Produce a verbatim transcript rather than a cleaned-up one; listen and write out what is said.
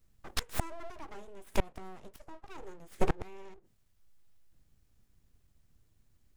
たくさん飲めればいいんですけれど、いちごぐらいなんですけどね。